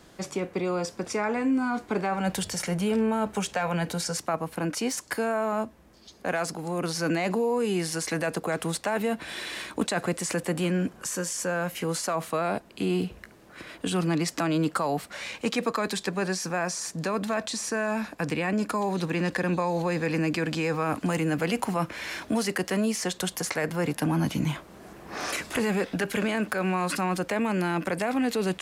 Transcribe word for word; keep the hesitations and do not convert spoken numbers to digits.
шести април е специален. В предаването ще следим прощаването с папа Франциск. Разговор за него и за следата, която оставя. Очаквайте след един с философа и журналист Тони Николов. Екипа, който ще бъде с вас до два часа. Адриан Николов, Добрина Карамболова, Ивелина Георгиева, Марина Великова. Музиката ни също ще следва ритъма на деня. Преди да преминем към основната тема на предаването, да